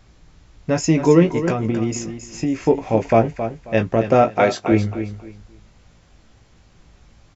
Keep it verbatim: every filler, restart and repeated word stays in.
Nasi Goreng Ikan Bilis Seafood Hor Fun and Prata Ice Cream